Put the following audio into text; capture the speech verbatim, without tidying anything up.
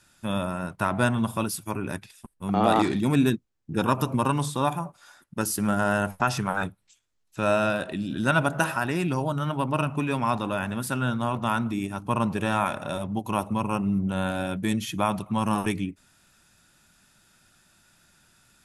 فتعبان انا خالص في حوار الاكل. فما- اه. اليوم اللي جربت اتمرنه الصراحه، بس ما نفعش معايا. فاللي انا برتاح عليه اللي هو ان انا بتمرن كل يوم عضله. يعني مثلا النهارده عندي هتمرن دراع، آه، بكره هتمرن آه، بنش، بعد اتمرن رجلي.